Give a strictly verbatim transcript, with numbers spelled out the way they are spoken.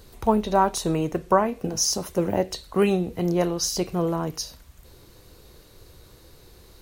pointed out to me the brightness of the red, green and yellow signal light.